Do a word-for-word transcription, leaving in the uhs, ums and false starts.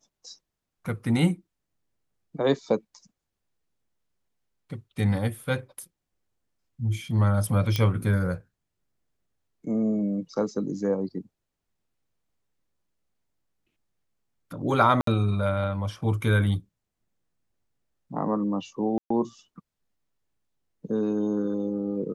كابتن ايه؟ عفت. كابتن عفت. مش ما سمعتوش قبل كده ده. مم، مسلسل إذاعي كده. طب قول عمل آه، مشهور كده ليه. عمل مشهور. آه